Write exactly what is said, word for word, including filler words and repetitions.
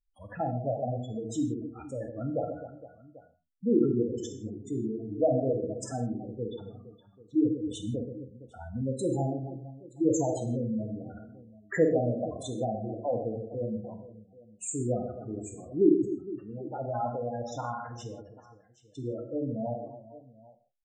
我看一下当时的记录啊，在短短的六个月的时间，就有五万个人参与了这场业主行动啊。那么这场猎杀行动呢，客观的导致让这个澳洲的科研数量就是说锐减，因为大家都来杀，而且这个疫苗